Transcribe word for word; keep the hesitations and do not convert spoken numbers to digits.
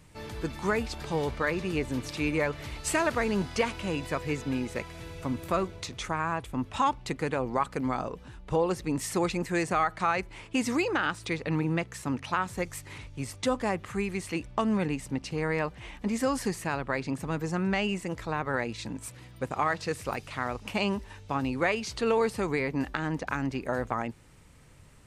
The great Paul Brady is in studio, celebrating decades of his music, from folk to trad, from pop to good old rock and roll. Paul has been sorting through his archive. He's remastered and remixed some classics. He's dug out previously unreleased material, and he's also celebrating some of his amazing collaborations with artists like Carole King, Bonnie Raitt, Dolores O'Riordan and Andy Irvine.